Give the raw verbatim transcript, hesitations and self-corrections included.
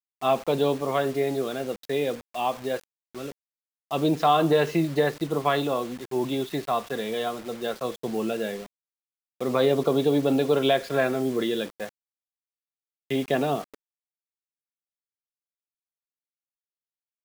आपका जो profile change होगा ना तब से, अब आप जैसे मतलब अब इंसान जैसी जैसी प्रोफाइल होगी उसी हिसाब से रहेगा, या मतलब जैसा उसको बोला जाएगा। और भाई अब कभी कभी बंदे को रिलैक्स रहना भी बढ़िया लगता है, ठीक है ना।